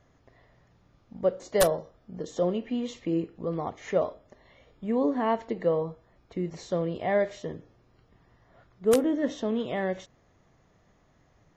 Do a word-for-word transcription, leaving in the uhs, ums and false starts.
But still, the Sony P S P will not show. You will have to go to the Sony Ericsson. Go to the Sony Ericsson.